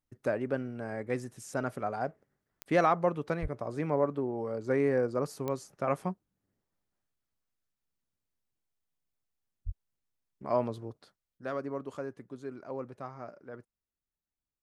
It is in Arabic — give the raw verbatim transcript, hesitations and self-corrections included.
تقريبا جايزة السنة في الألعاب. في ألعاب برضو تانية كانت عظيمة برضو زي The Last of Us، تعرفها؟ اه مظبوط. اللعبة دي برضو خدت الجزء الأول بتاعها، لعبة